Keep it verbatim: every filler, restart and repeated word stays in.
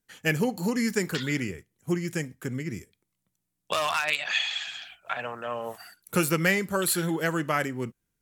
And who who do you think could mediate? Who do you think could mediate? Well, I I don't know. Because the main person who everybody would